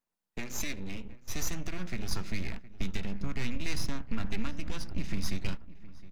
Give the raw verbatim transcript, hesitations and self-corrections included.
En Sídney se centró en filosofía, literatura inglesa, matemáticas y física.